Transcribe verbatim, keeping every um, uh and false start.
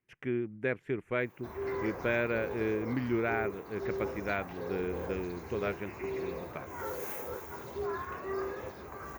que deve ser feito para melhorar a capacidade de, de toda a gente votar.